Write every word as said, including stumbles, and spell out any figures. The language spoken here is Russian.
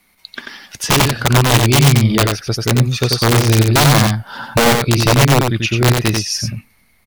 В целях экономии времени я распространю все свое заявление, но резюмирую ключевые тезисы.